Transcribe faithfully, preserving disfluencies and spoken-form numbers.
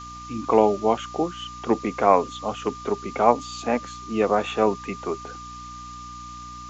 Inclou boscos tropicals o subtropicals secs i a baixa altitud.